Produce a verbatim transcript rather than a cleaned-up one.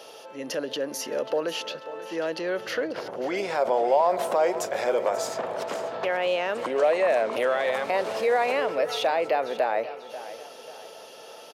The intelligentsia abolished the idea of truth. We have a long fight ahead of us. Here I am. Here I am. Here I am. And here I am with Shai Davidai.